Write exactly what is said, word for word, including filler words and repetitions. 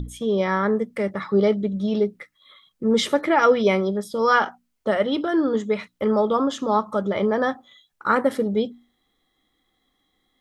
انتي عندك تحويلات بتجيلك؟ مش فاكرة قوي يعني، بس هو تقريبا مش بيح... الموضوع مش معقد، لان انا قاعدة في البيت